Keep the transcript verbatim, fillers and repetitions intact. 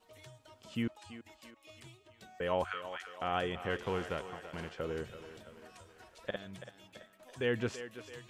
hue. They all have eye and hair colors that complement each other, and they're just